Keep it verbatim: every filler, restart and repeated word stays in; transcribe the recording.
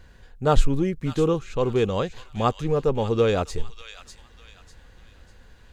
না, শুধুই পিতরঃ সর্বে নয়, মাতৃমাতা মহোদয় আছেন।